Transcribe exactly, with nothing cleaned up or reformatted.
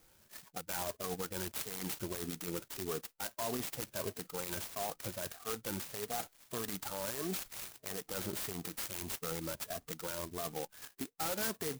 about, oh, we're going to change the way we deal with keywords. I always take that with a grain of salt because I've heard them say that thirty times, and it doesn't seem to change very much at the ground level. The other big